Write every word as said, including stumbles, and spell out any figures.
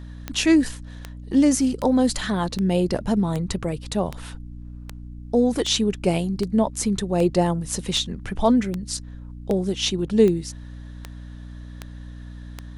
Truth, Lizzie almost had made up her mind to break it off. All that she would gain did not seem to weigh down with sufficient preponderance all that she would lose.